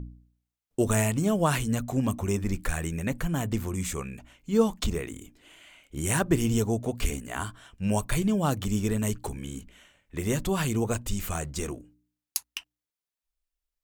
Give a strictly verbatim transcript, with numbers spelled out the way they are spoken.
Ugayania wa hinya kuma kuri thirikari nene kana devolution yokire ri? Yambĩrĩirie gũkũ Kenya mwaka-inĩ wa ngiri igĩrĩ na ikũmi rĩrĩa twaheirwo gatiba njerũ.